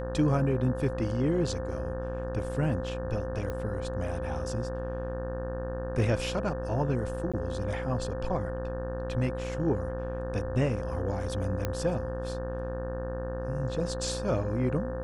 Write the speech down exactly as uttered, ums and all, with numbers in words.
two hundred fifty years ago, the French built their first madhouses. They have shut up all their fools in a house apart to make sure that they are wise men themselves. Just so you don't